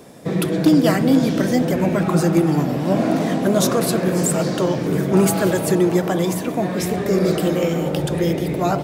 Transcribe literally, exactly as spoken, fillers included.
Tutti gli anni gli presentiamo qualcosa di nuovo. L'anno scorso abbiamo fatto un'installazione in via Palestro con queste tele che, le, che tu vedi qua.